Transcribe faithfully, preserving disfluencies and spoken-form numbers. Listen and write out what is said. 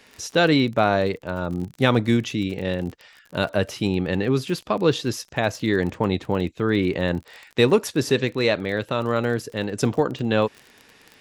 study by um, Yamaguchi and uh, a team, and it was just published this past year in twenty twenty-three. And they look specifically at marathon runners, and it's important to note